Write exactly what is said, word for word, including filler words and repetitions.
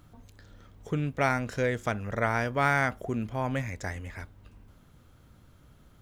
คุณปรางเคยฝันร้ายว่าคุณพ่อไม่หายใจไหมครับ